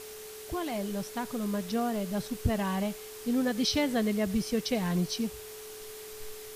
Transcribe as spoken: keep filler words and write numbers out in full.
Qual è l'ostacolo maggiore da superare in una discesa negli abissi oceanici?